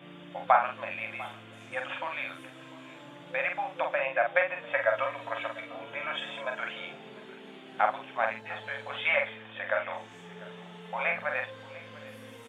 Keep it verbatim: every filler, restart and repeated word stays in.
ο Πάνος Μελίδης για το σχολείο του. Περίπου το πενήντα πέντε τοις εκατό του προσωπικού δήλωσε συμμετοχή. Από τους μαθητές το είκοσι έξι τοις εκατό. Πολλοί εκπαιδευτικοί